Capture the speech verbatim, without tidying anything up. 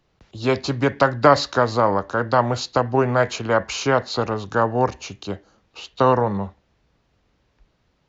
Я тебе тогда сказала, когда мы с тобой начали общаться, разговорчики, в сторону.